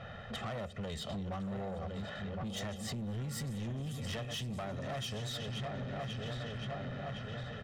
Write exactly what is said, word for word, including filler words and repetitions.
fireplace on one wall, which had seen recent use, judging by the ashes.